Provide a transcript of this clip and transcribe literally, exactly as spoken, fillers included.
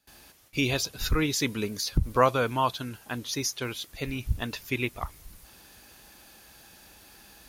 He has three siblings, brother Martin and sisters Penny and Philippa.